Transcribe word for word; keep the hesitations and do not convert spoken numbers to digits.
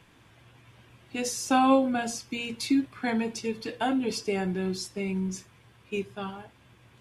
His soul must be too primitive to understand those things, he thought.